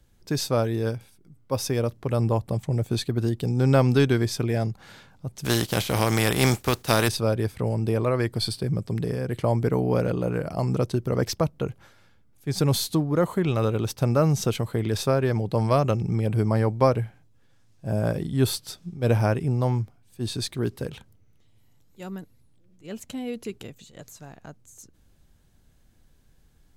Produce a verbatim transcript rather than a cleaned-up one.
till Sverige baserat på den datan från den fysiska butiken. Nu nämnde ju du visserligen att vi kanske har mer input här i Sverige från delar av ekosystemet, om det är reklambyråer eller andra typer av experter. Finns det några stora skillnader eller tendenser som skiljer Sverige mot omvärlden med hur man jobbar eh, just med det här inom fysisk retail? Ja, men dels kan jag ju tycka i och för sig att, Sverige, att